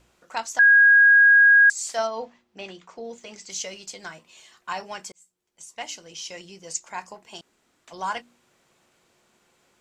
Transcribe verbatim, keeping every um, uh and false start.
Craft Style. So many cool things to show you tonight. I want to especially show you this crackle paint. A lot of